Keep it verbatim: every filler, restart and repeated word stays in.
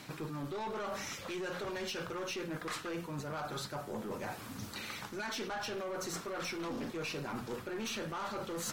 kulturno dobro i da to neće proći jer ne postoji konzervatorska podloga. Znači, bačen novac iz proračuna opet još jedan put. Previše bahatosti